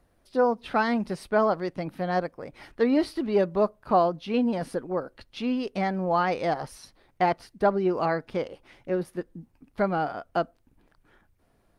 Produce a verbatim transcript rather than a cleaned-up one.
still trying to spell everything phonetically. There used to be a book called Genius at Work, G N Y S at W R K. It was the, from a, a